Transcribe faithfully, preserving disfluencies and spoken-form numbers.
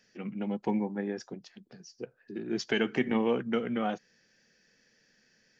No, no me pongo medias con chanclas. O sea, espero que no, no, no